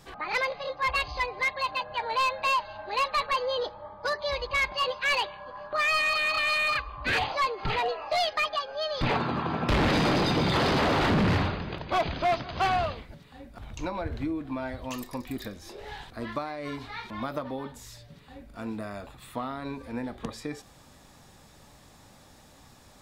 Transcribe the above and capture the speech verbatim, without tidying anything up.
Balamani Film Productions bakuletedde mulembe mulembe gwennyini Bukiudi Captain Alex action zino misiba gyennyini Normally build my own computers. I buy motherboards and uh, fan and then I process